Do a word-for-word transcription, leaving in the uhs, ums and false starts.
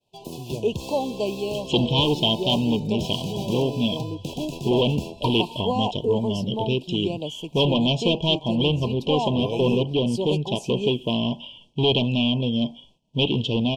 สินค้าอุตสาหกรรมหนึ่งในสามของโลกเนี่ยล้วนผลิตออกมาจากโรงงานในประเทศจีนรวมหมดนะเสื้อผ้าของเล่นคอมพิวเตอร์สมาร์ทโฟนรถยนต์เครื่องจักรรถไฟฟ้าเรือดำน้ำอะไรเงี้ย Made in China